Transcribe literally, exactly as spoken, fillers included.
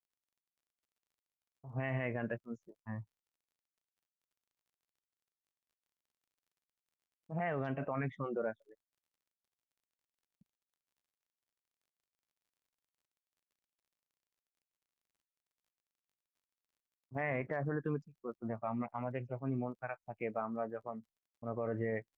হ্যাঁ হ্যাঁ, গানটা শুনছি, হ্যাঁ। হ্যাঁ, ওই গানটা তো অনেক সুন্দর আসলে। হ্যাঁ, এটা আসলে তুমি ঠিক বলছো। দেখো, আমরা আমাদের যখনই মন খারাপ থাকে বা আমরা যখন মনে করো যে